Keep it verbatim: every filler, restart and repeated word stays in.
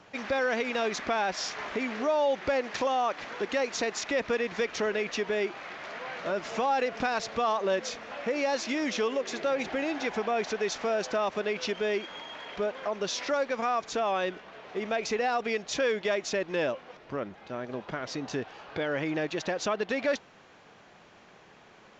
Berahino's pass, he rolled Ben Clark, the Gateshead skipper, did Victor Anichebe, and fired it past Bartlett. He, as usual, looks as though he's been injured for most of this first half, Anichebe, but on the stroke of half-time, he makes it Albion two, Gateshead nil. Brun, diagonal pass into Berahino just outside the D, goes